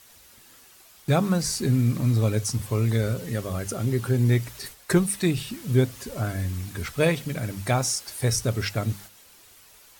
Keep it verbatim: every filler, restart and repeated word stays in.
Wir haben es in unserer letzten Folge ja bereits angekündigt. Künftig wird ein Gespräch mit einem Gast fester Bestandteil